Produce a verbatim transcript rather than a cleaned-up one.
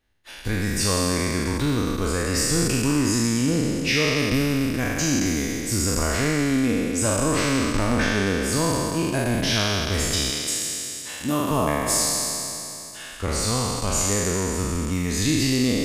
Традиционные культуры по записке были заменены черно-белыми картинками с изображениями заброшенных промышленных зон и обветшалых гостиниц. Но комикс Кросо последовал за другими зрителями